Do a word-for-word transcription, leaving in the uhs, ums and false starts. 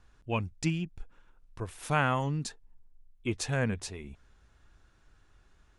one deep, profound eternity.